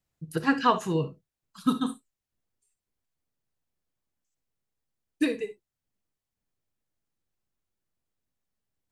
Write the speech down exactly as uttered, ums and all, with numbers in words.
不太靠谱。对对